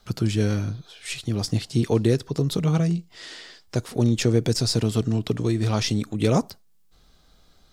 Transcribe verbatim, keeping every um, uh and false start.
protože všichni vlastně chtějí odjet po tom, co dohrají, tak v Oníčově Pece se rozhodnul to dvojí vyhlášení udělat.